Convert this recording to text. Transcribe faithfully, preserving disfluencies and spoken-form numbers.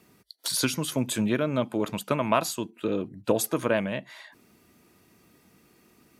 всъщност функционира на повърхността на Марс от доста време.